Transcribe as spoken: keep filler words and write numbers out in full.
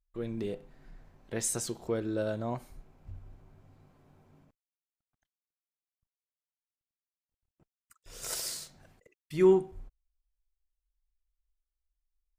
Quindi resta su quel, no? Più